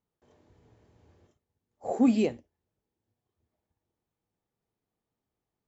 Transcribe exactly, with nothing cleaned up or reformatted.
хуен